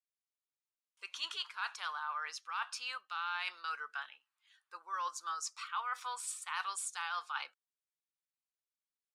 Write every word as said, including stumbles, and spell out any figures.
The Kinky Cocktail Hour is brought to you by Motor Bunny, the world's most powerful saddle-style vibe.